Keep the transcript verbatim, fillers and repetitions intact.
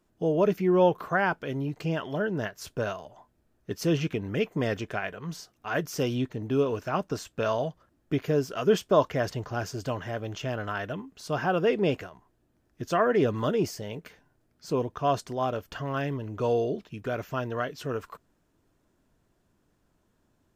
Well, what if you roll crap and you can't learn that spell? It says you can make magic items. I'd say you can do it without the spell, because other spellcasting classes don't have enchant an item, so how do they make them? It's already a money sink, so it'll cost a lot of time and gold. You've got to find the right sort of